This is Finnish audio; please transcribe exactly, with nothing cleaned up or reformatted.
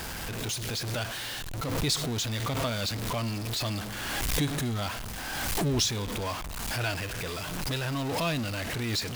sitten sitä Piskuisen ja Katajaisen kansan kykyä uusiutua hädän hetkellä. Meillähän on ollut aina nämä kriisit